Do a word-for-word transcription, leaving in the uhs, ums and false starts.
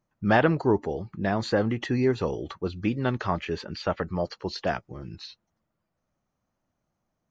Madame Groupil, now seventy-two years old, was beaten unconscious and suffered multiple stab wounds.